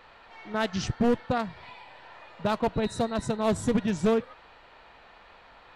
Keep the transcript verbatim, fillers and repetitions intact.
na disputa da competição nacional sub dezoito.